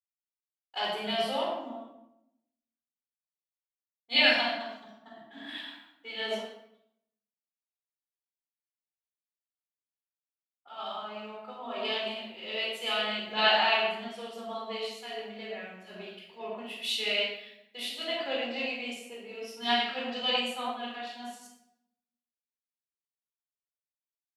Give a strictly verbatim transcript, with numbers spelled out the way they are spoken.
A, dinozor mu? Ya. Dinozor. A, yok ama yani evet, yani ben eğer dinozor zamanında yaşasaydım bilemiyorum. Tabii ki korkunç bir şey. Düşünsene karınca gibi hissediyorsun. Yani karıncalar insanlara karşı nasıl